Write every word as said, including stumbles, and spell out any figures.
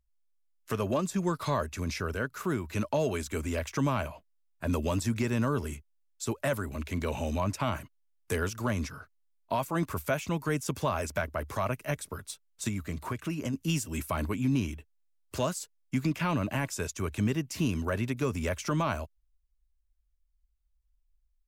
For the ones who work hard to ensure their crew can always go the extra mile, and the ones who get in early so everyone can go home on time, there's Grainger, offering professional-grade supplies backed by product experts so you can quickly and easily find what you need. Plus, you can count on access to a committed team ready to go the extra mile.